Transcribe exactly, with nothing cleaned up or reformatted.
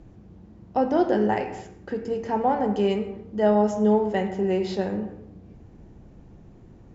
although the lights quickly come on again there was no ventilation